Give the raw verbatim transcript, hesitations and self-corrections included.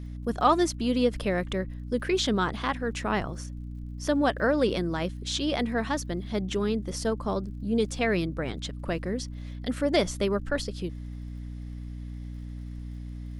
With all this beauty of character, Lucretia Mott had her trials. Somewhat early in life, she and her husband had joined the so-called Unitarian branch of Quakers, and for this they were persecuted.